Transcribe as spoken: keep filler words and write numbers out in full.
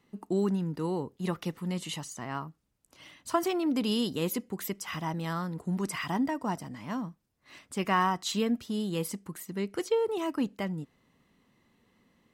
오님도 이렇게 보내주셨어요. 선생님들이 예습 복습 잘하면 공부 잘한다고 하잖아요. 제가 지엠피 예습 복습을 꾸준히 하고 있답니다.